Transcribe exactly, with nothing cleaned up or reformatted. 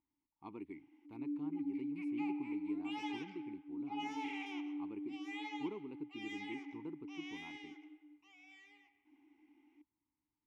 அவர்கள் தனக்கான எதையும் செய்து கொள்ள இயலாத குழந்தைகளைப் போல ஆனார்கள். அவர்கள் புற உலகத்திலிருந்து தொடர்பற்று போனார்கள்.